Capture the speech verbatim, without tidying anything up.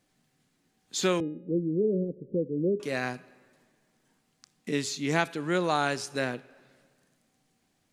So what you really have to take a look at is you have to realize that